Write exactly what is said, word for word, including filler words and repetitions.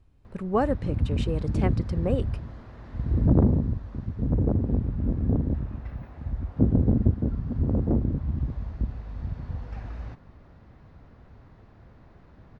But what a picture she had attempted to make.